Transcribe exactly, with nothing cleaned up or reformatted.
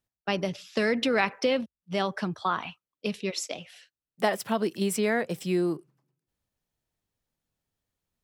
by the third directive, they'll comply if you're safe. That's probably easier if you